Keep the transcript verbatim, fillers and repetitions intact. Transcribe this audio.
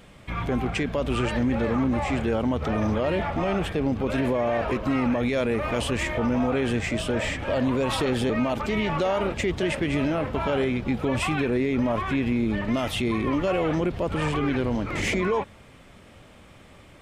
Pentru cei patruzeci de mii de români uciși de armatele ungare, noi nu suntem împotriva etniei maghiare ca să-și comemoreze și să-și aniverseze martirii, dar cei treisprezece generali pe care îi consideră ei martirii nației ungare au omorât patruzeci de mii de români. Și loc